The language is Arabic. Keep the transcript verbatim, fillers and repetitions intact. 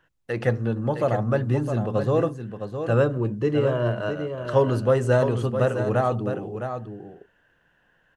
كان المطر كان عمال المطر بينزل عمال بغزارة. بينزل بغزارة. تمام، والدنيا تمام، آه، والدنيا خالص بايظة يعني، خالص وصوت برق بايظة يعني، وصوت ورعد برق و... ورعد و...